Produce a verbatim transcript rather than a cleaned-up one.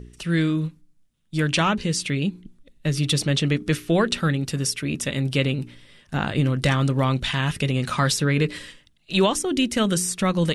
through your job history, as you just mentioned, before turning to the streets and getting, uh, you know, down the wrong path, getting incarcerated. You also detail the struggle that